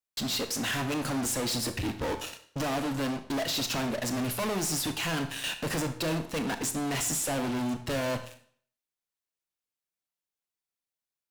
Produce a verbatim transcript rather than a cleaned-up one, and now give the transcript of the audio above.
relationships and having conversations with people rather than let's just try and get as many followers as we can, because I don't think that is necessarily the